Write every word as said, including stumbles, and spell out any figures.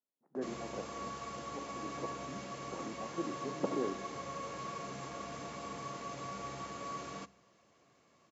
d'alimentation pour les sorties pour alimenter les hémisphériques.